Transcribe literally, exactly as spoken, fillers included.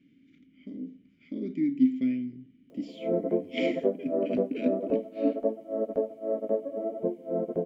How, how do you define destroy?